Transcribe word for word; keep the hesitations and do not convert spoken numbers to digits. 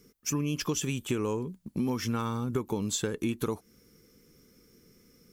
sluníčko svítilo, možná dokonce i trochu